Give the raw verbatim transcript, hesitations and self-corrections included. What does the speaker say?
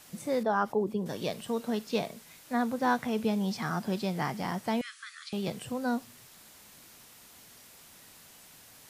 每次都要固定的演出推荐。那不知道 K 编你想要推荐大家三月份哪些演出呢？